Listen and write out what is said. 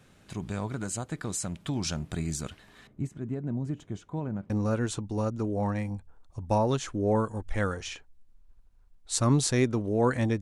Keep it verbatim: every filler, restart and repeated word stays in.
centru Beograda zatekao sam tužan prizor. Ispred jedne muzičke škole na... In letters of blood the warning, abolish war or perish. Some say the war ended